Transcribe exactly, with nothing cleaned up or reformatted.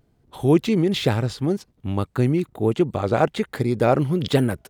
ہو چی مِن شہرس منٛز مقٲمی کوچہ بازار چھ خریدارن ہُند جنت۔